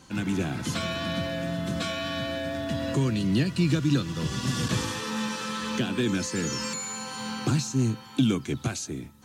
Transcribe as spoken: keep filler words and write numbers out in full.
Navidad. Con Iñaki Gabilondo. Cadena Ser. Pase lo que pase.